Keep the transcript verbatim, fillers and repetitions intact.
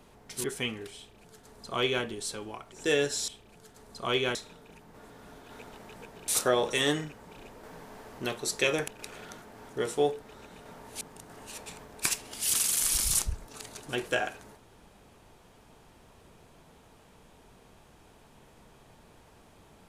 with your fingers. That's all you gotta do. So watch this. That's all you gotta curl in, knuckles together, riffle, like that.